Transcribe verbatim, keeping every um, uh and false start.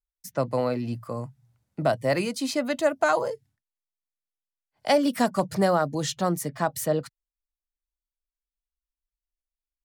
z tobą, Eliko. Baterie ci się wyczerpały? Elika kopnęła błyszczący kapsel,